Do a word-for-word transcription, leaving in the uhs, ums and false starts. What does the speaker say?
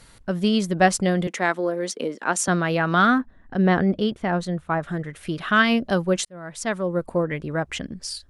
Of these, the best known to travelers is Asamayama, a mountain eight thousand five hundred feet high, of which there are several recorded eruptions.